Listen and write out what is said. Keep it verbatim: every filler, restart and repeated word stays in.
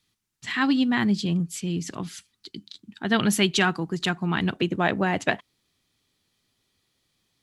how are you managing to sort of, I don't want to say juggle because juggle might not be the right word, but